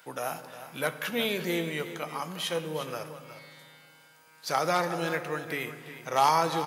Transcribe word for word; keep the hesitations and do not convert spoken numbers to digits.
కూడా లక్ష్మీదేవి యొక్క అంశలు అన్నారు. సాధారణమైనటువంటి రాజు